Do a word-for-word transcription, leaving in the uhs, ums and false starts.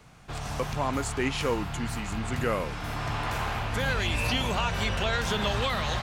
The promise they showed two seasons ago. Very few hockey players in the world